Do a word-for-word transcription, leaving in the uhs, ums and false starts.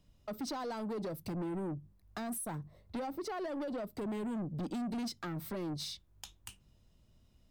Official language of Cameroon. Answer: the official language of Cameroon be English and French.